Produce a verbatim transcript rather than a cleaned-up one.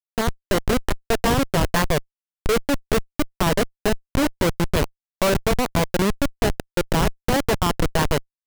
और